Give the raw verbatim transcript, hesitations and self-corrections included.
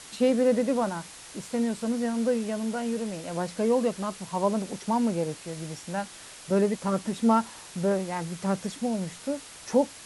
Şey bile dedi bana, istemiyorsanız yanında yanımdan yürümeyin. Ya başka yol yok. Ne yapayım? Havalanıp uçmam mı gerekiyor gibisinden. Böyle bir tartışma, böyle yani bir tartışma olmuştu. Çok